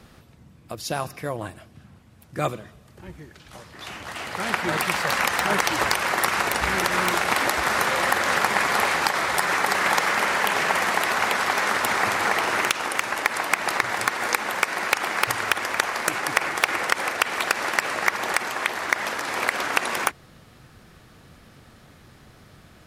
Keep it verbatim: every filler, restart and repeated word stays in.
of South Carolina. Governor. Thank you. Thank you. Thank you, sir. Thank you.